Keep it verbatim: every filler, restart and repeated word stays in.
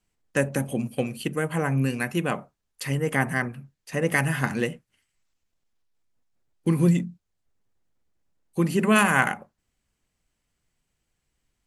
แต่แต่ผมผมคิดไว้พลังหนึ่งนะที่แบบใช้ในการทานใช้ในการทหารเลยคุณคุณคุณคิดว่า